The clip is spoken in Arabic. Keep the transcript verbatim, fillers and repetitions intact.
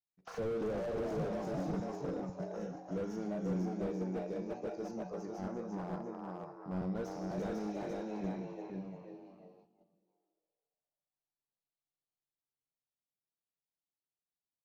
لازم لازم كأنك لازم تتعامل مع مع ناس يعني يعني يعني